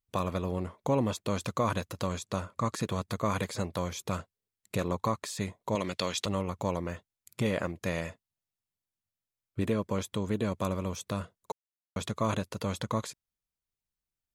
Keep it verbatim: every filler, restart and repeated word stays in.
palveluun kolmastoista kahdestoista kaksituhattakahdeksantoista kello kaksi kolmetoista nolla kolme G M T. Video poistuu videopalvelusta kolmastoista kahdestoista kaksituhattakahdeksantoista